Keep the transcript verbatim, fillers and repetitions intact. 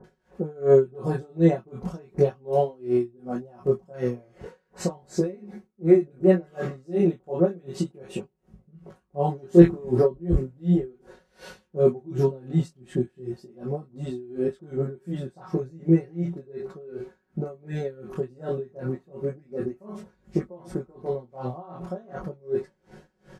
euh, de raisonner à peu près clairement et de manière à peu près euh, sensée, et de bien analyser les problèmes et les situations. Par exemple, je sais qu'aujourd'hui, on nous dit, euh, euh, beaucoup de journalistes, puisque c'est, c'est la mode, disent euh, est-ce que le fils de Sarkozy mérite d'être euh, nommé euh, président de l'établissement public de la défense? Je pense que quand on en parlera après, après mon,